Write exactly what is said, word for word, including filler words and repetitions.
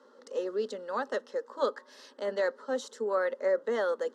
a region north of Kirkuk in their push toward Erbil, the